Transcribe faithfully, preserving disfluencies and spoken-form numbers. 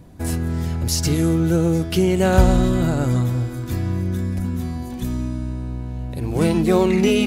I'm still looking up, and when you're needing